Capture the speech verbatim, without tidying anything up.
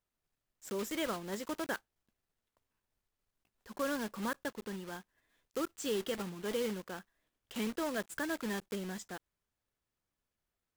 そうすれば同じことだ。ところが困ったことには、どっちへ行けば戻れるのか、見当がつかなくなっていました。